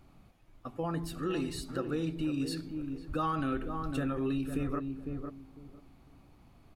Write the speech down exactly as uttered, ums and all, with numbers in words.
Upon its release, the Way Tea is garnered generally favorable.